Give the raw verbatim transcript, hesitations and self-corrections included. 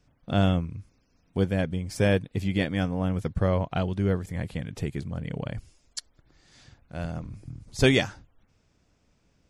Um, with that being said, if you get me on the line with a pro, I will do everything I can to take his money away. Um, so yeah,